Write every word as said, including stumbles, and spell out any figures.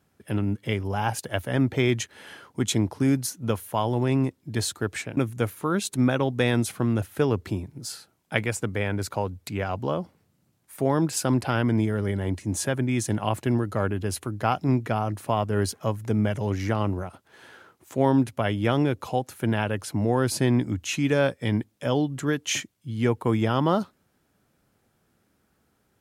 and a Last F M page, which includes the following description of the first metal bands from the Philippines. I guess the band is called Diablo. Formed sometime in the early nineteen seventies and often regarded as forgotten godfathers of the metal genre. Formed by young occult fanatics Morrison Uchida and Eldritch Yokoyama.